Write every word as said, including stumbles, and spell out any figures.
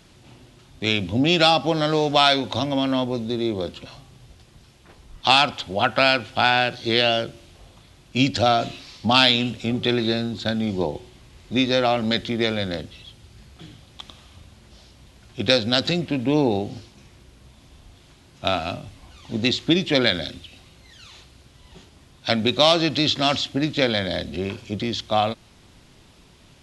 The Bhumirapo Nalo Vayu Khangamano Buddhiri Vacha. Earth, water, fire, air, ether, mind, intelligence and ego. These are all material energies. It has nothing to do uh, with the spiritual energy. And because it is not spiritual energy, it is called